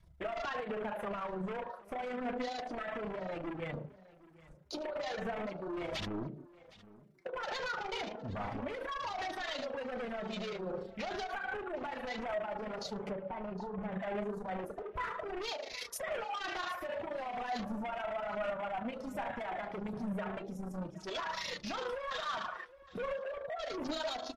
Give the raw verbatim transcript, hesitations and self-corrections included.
Leur parler de quatre cents Maouzo, faut inventer un petit matériel régulier. Qui modèle ça régulier? Tu vas pas connaître. Mais ça va pas ça de présenter dans vidéo. Je ne sais pas tout le bal de la base de sur que pas les gros dans les réseaux sociaux. Pas connaître. C'est le randar pour on va dire voilà voilà voilà voilà mais qui ça fait attaquer mais qui ça mais qui ça mais qui c'est là. Je veux là. Pour pour pour